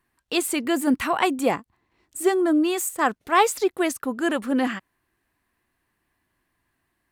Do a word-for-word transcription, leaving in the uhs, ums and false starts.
एसे गोजोनथाव आइडिया! जों नोंनि सारप्राइज रिक्वेस्टखौ गोरोबहोनो हा